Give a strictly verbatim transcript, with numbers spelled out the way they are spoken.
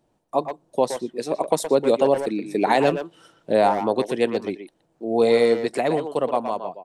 اقوى سكواد اقوى سكواد يعتبر في ال- في العالم، آه، موجود في ريال مدريد، وبتلعبهم كرة بقى مع بعض.